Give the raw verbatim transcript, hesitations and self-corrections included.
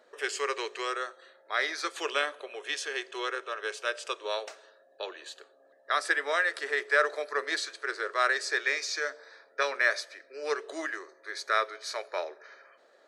Professora doutora Maísa Furlan como vice-reitora da Universidade Estadual Paulista. É uma cerimônia que reitera o compromisso de preservar a excelência da Unesp, um orgulho do Estado de São Paulo.